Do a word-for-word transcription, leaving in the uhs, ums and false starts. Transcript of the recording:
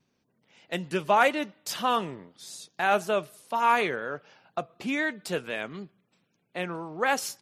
And divided tongues as of fire appeared to them and rested